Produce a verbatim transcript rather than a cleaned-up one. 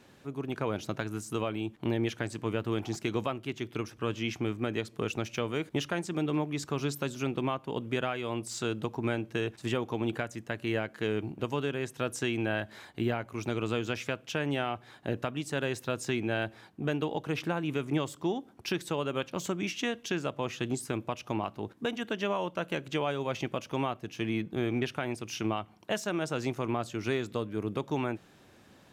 Górnika Łęczna, tak zdecydowali mieszkańcy powiatu łęczyńskiego w ankiecie, którą przeprowadziliśmy w mediach społecznościowych. Mieszkańcy będą mogli skorzystać z urzędomatu, odbierając dokumenty z Wydziału Komunikacji, takie jak dowody rejestracyjne, jak różnego rodzaju zaświadczenia, tablice rejestracyjne. Będą określali we wniosku, czy chcą odebrać osobiście, czy za pośrednictwem paczkomatu. Będzie to działało tak, jak działają właśnie paczkomaty, czyli mieszkaniec otrzyma es em es a z informacją, że jest do odbioru dokument.